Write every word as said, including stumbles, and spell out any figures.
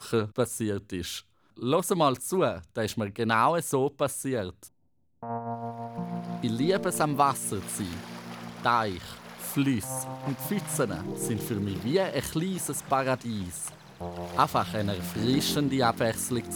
passiert ist. Hör mal zu, das ist mir genau so passiert. Ich liebe es, am Wasser zu sein. Teich, Flüsse und Pfützen sind für mich wie ein kleines Paradies. Einfach eine erfrischende Abwechslung